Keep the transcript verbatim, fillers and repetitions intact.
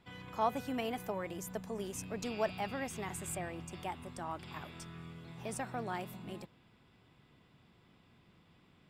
Call the humane authorities, the police, or do whatever is necessary to get the dog out. His or her life may depend.